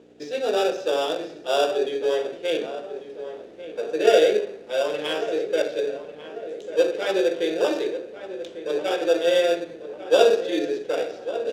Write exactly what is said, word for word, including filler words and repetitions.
Sing a lot of songs of the newborn king. But today, I want to ask this question, what kind of a king was he? What kind of a man was Jesus Christ?